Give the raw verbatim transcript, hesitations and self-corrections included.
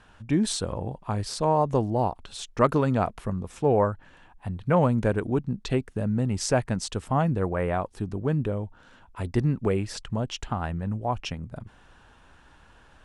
do so, I saw the lot struggling up from the floor, and knowing that it wouldn't take them many seconds to find their way out through the window, I didn't waste much time in watching them.